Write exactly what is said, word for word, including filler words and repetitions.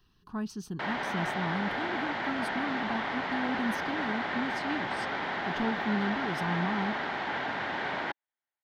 Crisis and Access Line can help those worried about opioid and stimulant misuse. The toll-free number is online